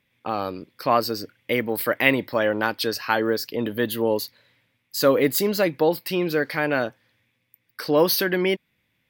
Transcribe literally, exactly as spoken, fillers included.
um, clauses able for any player, not just high-risk individuals. So it seems like both teams are kind of closer to me.